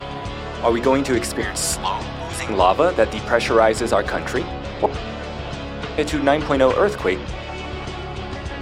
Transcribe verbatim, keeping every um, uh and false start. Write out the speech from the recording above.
Are we going to experience slow oozing lava that depressurizes our country? Or magnitude nine point oh earthquake